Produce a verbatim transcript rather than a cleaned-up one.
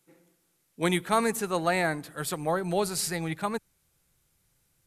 when you come into the land, or so Moses is saying, when you come into